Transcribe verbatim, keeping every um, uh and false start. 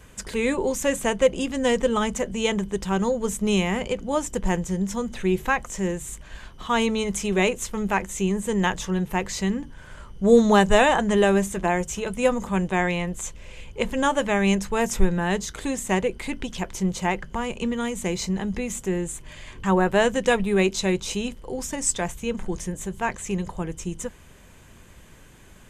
Clew also said that even though the light at the end of the tunnel was near, it was dependent on three factors: high immunity rates from vaccines and natural infection, warm weather, and the lower severity of the Omicron variant. If another variant were to emerge, Clew said it could be kept in check by immunisation and boosters. However, the W H O chief also stressed the importance of vaccine equality to